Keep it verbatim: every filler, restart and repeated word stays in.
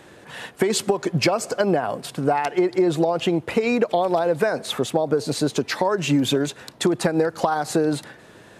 Facebook just announced that it is launching paid online events for small businesses to charge users to attend their classes,